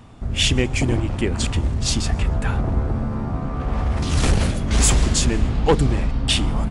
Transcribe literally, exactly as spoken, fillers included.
힘의 균형이 깨어지기 시작했다. 솟구치는 어둠의 기원.